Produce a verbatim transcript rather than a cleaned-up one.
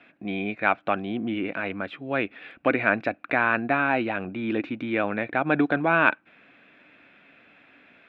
นี้ครับตอนนี้มี เอ ไอ มาช่วยบริหารจัดการได้อย่างดีเลยทีเดียวนะครับมาดูกันว่า